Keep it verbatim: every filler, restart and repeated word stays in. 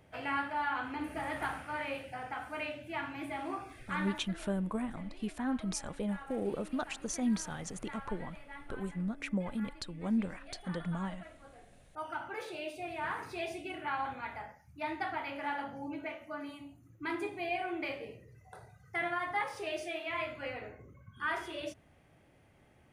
On reaching firm ground, he found himself in a hall of much the same size as the upper one, but with much more in it to wonder at and admire.